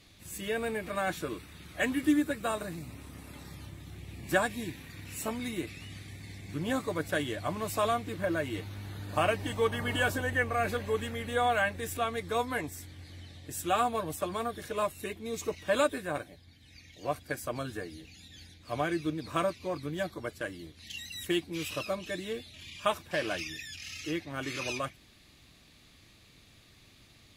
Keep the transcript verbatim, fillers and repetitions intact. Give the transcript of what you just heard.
CNN international, NDTV तक डाल रहे हैं। जागिए, संभलिए, दुनिया को बचाइए, अमन और सलामती फैलाइए। भारत की गोदी मीडिया से लेकर इंटरनेशनल गोदी मीडिया और एंटी इस्लामिक गवर्नमेंट्स इस्लाम और मुसलमानों के खिलाफ फेक न्यूज को फैलाते जा रहे हैं। वक्त है, संभल जाइए, हमारी भारत को और दुनिया को बचाइए। फेक न्यूज खत्म करिए, हक फैलाइए। एक मालिक अल्लाह